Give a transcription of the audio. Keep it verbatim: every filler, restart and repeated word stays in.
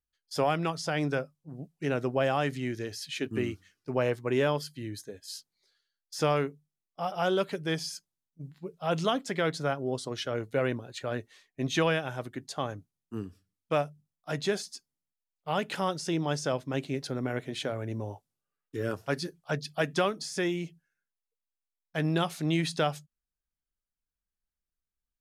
So I'm not saying that, you know, the way I view this should be mm. the way everybody else views this. So I, I look at this. I'd like to go to that Warsaw show very much. I enjoy it. I have a good time. Mm. But I just, I can't see myself making it to an American show anymore. Yeah. I, just, I, I don't see enough new stuff